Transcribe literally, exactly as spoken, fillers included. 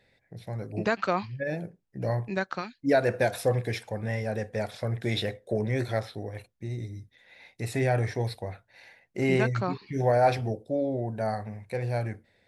Ce sont des groupes D'accord, populaires. Donc, d'accord. il y a des personnes que je connais, il y a des personnes que j'ai connues grâce au R P et, et ce genre de choses, quoi. Et D'accord. tu voyages beaucoup dans quel genre de